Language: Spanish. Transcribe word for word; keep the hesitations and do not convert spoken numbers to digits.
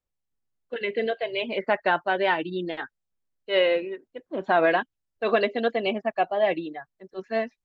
Con este no tenés esa capa de harina, que, que pesa, ¿verdad? Pero con este no tenés esa capa de harina. Entonces,